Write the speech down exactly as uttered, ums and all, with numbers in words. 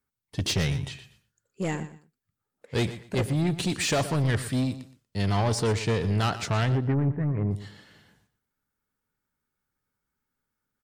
to change. Yeah. Like, but, if you keep shuffling your feet and all this other shit and not trying to do anything, and